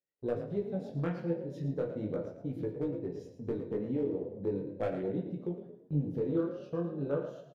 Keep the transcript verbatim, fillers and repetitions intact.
Las piezas más representativas y frecuentes del período del Paleolítico inferior son los